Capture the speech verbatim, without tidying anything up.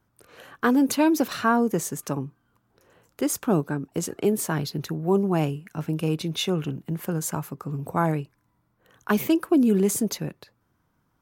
And in terms of how this is done, this programme is an insight into one way of engaging children in philosophical inquiry. I think when you listen to it,